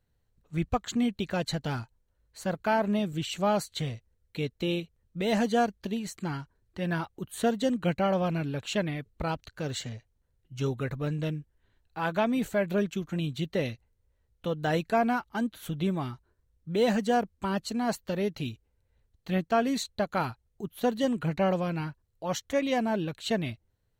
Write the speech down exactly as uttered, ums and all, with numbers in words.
વિપક્ષની ટીકા છતાં સરકારને વિશ્વાસ છે કે તે બે હજાર ત્રીસના તેના ઉત્સર્જન ઘટાડવાના લક્ષ્યને પ્રાપ્ત કરશે. જો ગઠબંધન આગામી ફેડરલ ચૂંટણી જીતે તો દાયકાના અંત સુધીમાં બે હજાર પાંચના સ્તરેથી ત્રેતાલીસ ટકા ઉત્સર્જન ઘટાડવાના ઓસ્ટ્રેલિયાના લક્ષ્યને